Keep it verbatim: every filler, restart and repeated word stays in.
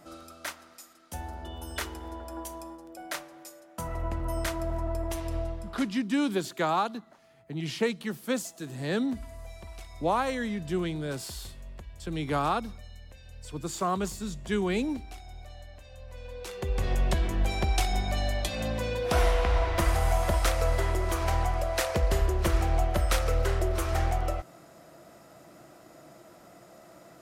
Could you do this, God? And you shake your fist at him. Why are you doing this to me, God? That's what the psalmist is doing.